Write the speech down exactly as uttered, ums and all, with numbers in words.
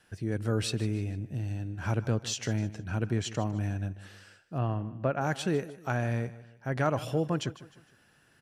with you adversity and, and how to build strength and how to be a strong man. And um, but actually, I I got a whole bunch of